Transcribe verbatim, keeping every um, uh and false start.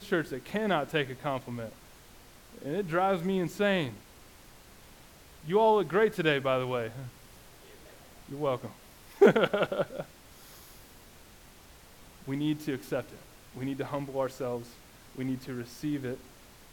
church that cannot take a compliment. And it drives me insane. You all look great today, by the way. You're welcome. We need to accept it. We need to humble ourselves. We need to receive it.